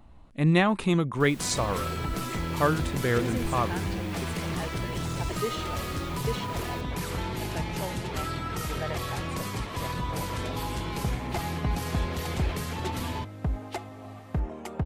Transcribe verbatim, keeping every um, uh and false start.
And now came a great sorrow, harder to bear than poverty.